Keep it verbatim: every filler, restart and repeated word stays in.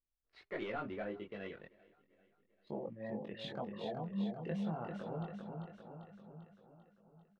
しっかり選んでいかないといけないよね。そうね。で、しかも浪人ってさ、